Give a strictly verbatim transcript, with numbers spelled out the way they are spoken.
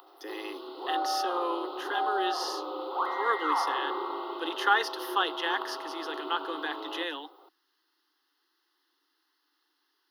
Dang. And so Tremor is horribly sad, but he tries to fight Jax because he's like, I'm not going back to jail.